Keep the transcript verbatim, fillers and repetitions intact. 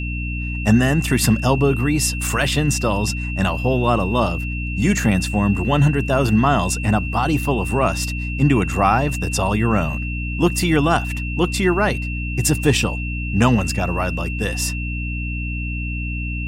And then, through some elbow grease, fresh installs, and a whole lot of love, you transformed one hundred thousand miles and a body full of rust into a drive that's all your own. Look to your left. Look to your right. It's official. No one's got a ride like this.